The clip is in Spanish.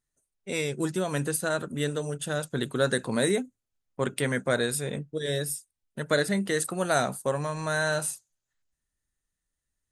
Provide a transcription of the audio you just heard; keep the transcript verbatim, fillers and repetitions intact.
Eh, últimamente estar viendo muchas películas de comedia porque me parece, pues, me parecen que es como la forma más